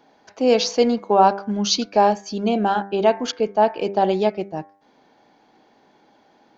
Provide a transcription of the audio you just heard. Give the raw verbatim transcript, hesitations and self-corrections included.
Arte eszenikoak, musika, zinema, erakusketak eta lehiaketak.